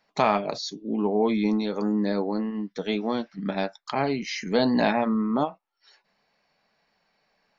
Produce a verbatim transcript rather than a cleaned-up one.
Aṭas n wulɣuyen iɣelnawen n tɣiwant n Mεatqa yecban Ɛamma.